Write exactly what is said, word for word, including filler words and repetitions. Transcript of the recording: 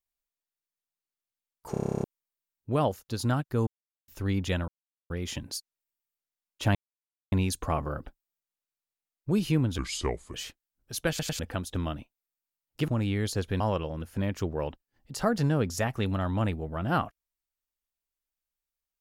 Wealth does not go three generations. Chinese proverb. We humans are selfish, especially when it comes to money. Given twenty years has been volatile in the financial world, it's hard to know exactly when our money will run out.